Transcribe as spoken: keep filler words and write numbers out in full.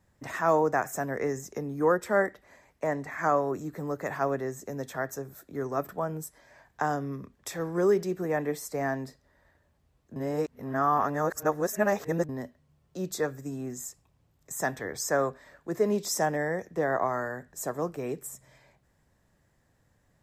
how that center is in your chart and how you can look at how it is in the charts of your loved ones, um, to really deeply understand each of these centers. So within each center, there are several gates.